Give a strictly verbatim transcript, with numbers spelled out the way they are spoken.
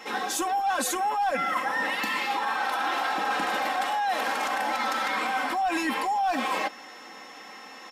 Semua, semua.